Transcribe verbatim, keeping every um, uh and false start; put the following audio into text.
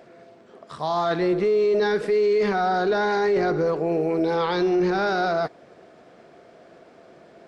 خالدين فيها لا يبغون عنها